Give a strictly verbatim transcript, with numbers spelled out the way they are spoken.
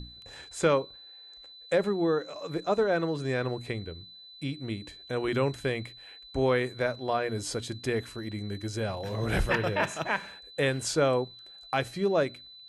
So everywhere, the other animals in the animal kingdom eat meat, and we don't think, boy, that lion is such a dick for eating the gazelle or whatever it is. And so I feel like